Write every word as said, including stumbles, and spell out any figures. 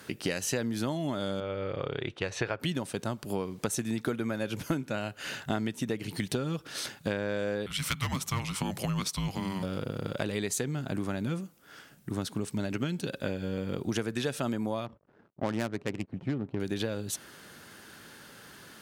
et qui est assez amusant euh, et qui est assez rapide en fait hein, pour passer d'une école de management à, à un métier d'agriculteur. Euh, j'ai fait deux masters, j'ai fait un premier master euh... Euh, à la L S M à Louvain-la-Neuve, Louvain School of Management, euh, où j'avais déjà fait un mémoire en lien avec l'agriculture, donc il y avait déjà